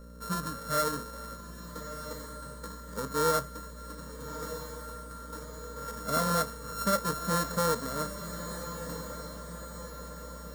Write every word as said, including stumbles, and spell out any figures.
T D K. Oh dear. And I'm going to set this to record now.